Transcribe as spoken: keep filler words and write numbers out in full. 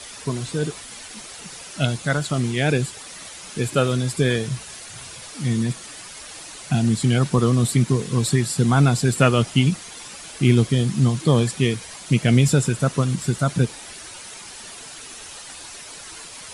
conocer uh, caras familiares. He estado en este, en este uh, misionero por unos cinco o seis semanas. He estado aquí y lo que noto es que mi camisa se está, se está apretando.